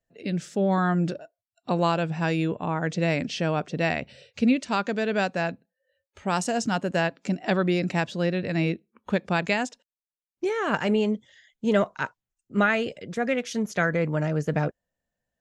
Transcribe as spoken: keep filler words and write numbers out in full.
informed a lot of how you are today and show up today. Can you talk a bit about that process? Not that that can ever be encapsulated in a quick podcast. Yeah. I mean, you know, my drug addiction started when I was about